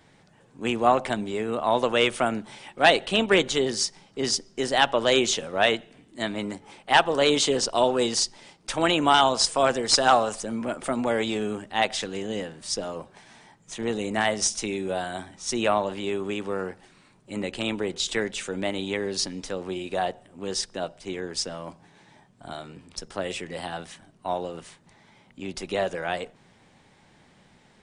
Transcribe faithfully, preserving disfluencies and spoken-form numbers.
We welcome you all the way from, right, Cambridge is, is, is Appalachia, right? I mean, Appalachia is always twenty miles farther south than from where you actually live. So it's really nice to uh, see all of you. We were in the Cambridge church for many years until we got whisked up here. So um, it's a pleasure to have all of you together. I